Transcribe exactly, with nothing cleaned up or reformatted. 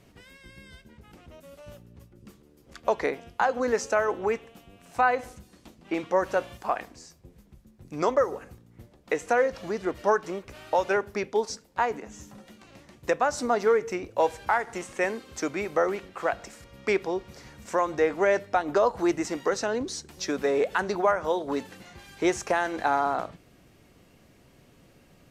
Okay, I will start with five important points. Number one, start with reporting other people's ideas. The vast majority of artists tend to be very creative people, from the great Van Gogh with his impressionism to the Andy Warhol with his can uh,